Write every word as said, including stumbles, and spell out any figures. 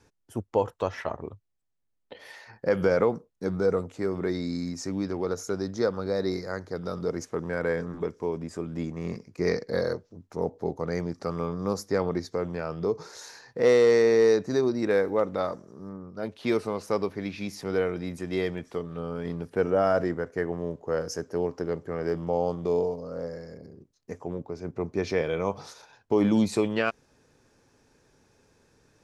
supporto a Charles. È vero, è vero, anch'io avrei seguito quella strategia, magari anche andando a risparmiare un bel po' di soldini, che eh, purtroppo con Hamilton non, non stiamo risparmiando. E ti devo dire, guarda, mh, anch'io sono stato felicissimo della notizia di Hamilton in Ferrari, perché comunque sette volte campione del mondo è, è comunque sempre un piacere, no? Poi lui sognava